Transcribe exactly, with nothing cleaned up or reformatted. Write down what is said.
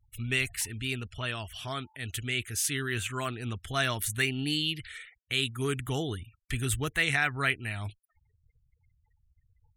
mix and be in the playoff hunt and to make a serious run in the playoffs, they need a good goalie. Because what they have right now